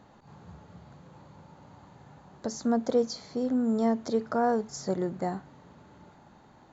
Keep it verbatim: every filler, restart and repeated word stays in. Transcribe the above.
посмотреть фильм не отрекаются любя